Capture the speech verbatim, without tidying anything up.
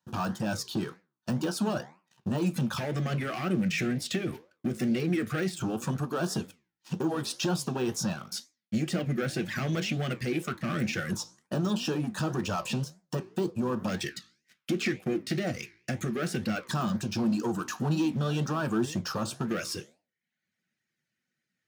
Podcast Q. And guess what? Now you can call them on your auto insurance too, with the Name Your Price tool from Progressive. It works just the way it sounds. You tell Progressive how much you want to pay for car insurance, and they'll show you coverage options that fit your budget. Get your quote today at Progressive dot com to join the over twenty-eight million drivers who trust Progressive.